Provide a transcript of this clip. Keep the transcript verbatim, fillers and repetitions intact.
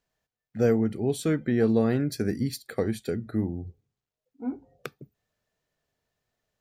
There would also be a line to the east coast at Goole.